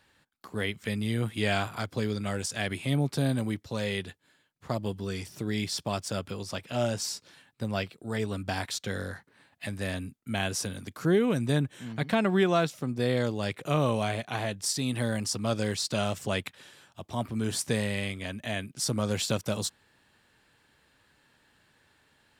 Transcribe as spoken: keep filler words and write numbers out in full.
great venue. Yeah, I played with an artist, Abby Hamilton, and we played probably three spots up. It was like us, then like Raylan Baxter, and then Madison and the Crew. And then mm-hmm. I kind of realized from there, like, oh, I, I had seen her in some other stuff, like a Pomplamoose thing and, and some other stuff that was